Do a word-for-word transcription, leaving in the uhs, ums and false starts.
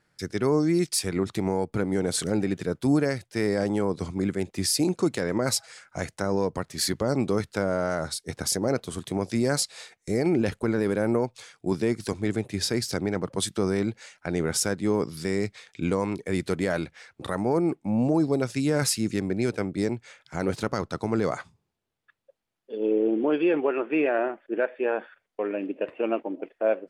Sederovich, el último Premio Nacional de Literatura este año dos mil veinticinco, y que además ha estado participando estas, esta semana, estos últimos días, en la Escuela de Verano U D E C dos mil veintiséis, también a propósito del aniversario de L O M Editorial. Ramón, muy buenos días y bienvenido también a Nuestra Pauta. ¿Cómo le va? Eh, muy bien, buenos días. Gracias por la invitación a conversar